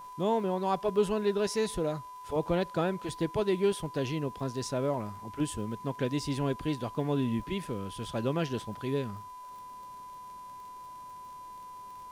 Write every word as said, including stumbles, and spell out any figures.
Non, mais on n'aura pas besoin de les dresser, ceux-là. Faut reconnaître quand même que c'était pas dégueu son tagine au prince des saveurs, là. En plus, euh, maintenant que la décision est prise de recommander du pif, euh, ce serait dommage de s'en priver. Hein.